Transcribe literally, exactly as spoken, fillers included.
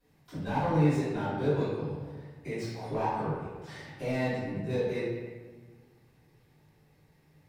Not only is it not biblical, it's quackery. And the, it